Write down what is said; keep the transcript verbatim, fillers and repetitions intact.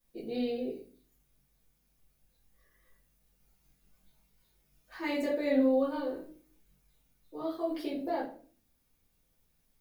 ทีนี้ใครจะไปรู้ล่ะว่าเขาคิดแบบ